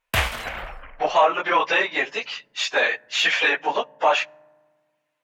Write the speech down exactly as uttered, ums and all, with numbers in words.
Buharlı bir odaya girdik. İşte şifreyi bulup baş...